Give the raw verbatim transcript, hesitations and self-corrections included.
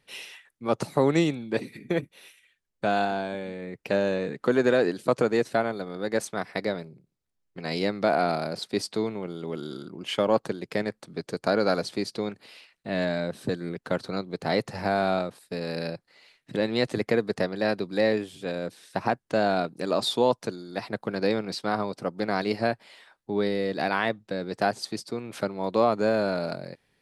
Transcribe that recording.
مطحونين. ف ك... كل دلوقتي الفترة ديت فعلا لما باجي اسمع حاجة من من ايام بقى سبيس تون وال... وال... والشارات اللي كانت بتتعرض على سبيس تون، آه، في الكرتونات بتاعتها، في في الانميات اللي كانت بتعمل لها دوبلاج، آه، في حتى الاصوات اللي احنا كنا دايما نسمعها وتربينا عليها، والالعاب بتاعت سبيس تون. فالموضوع ده